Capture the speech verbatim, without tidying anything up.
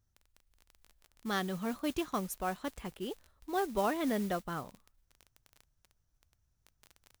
মানুহৰ সৈতে সংস্পৰ্শত থাকি মই বৰ আনন্দ পাওঁ।